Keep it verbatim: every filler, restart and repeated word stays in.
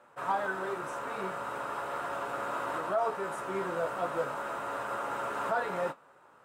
higher rate of speed, the relative speed of the, of the cutting edge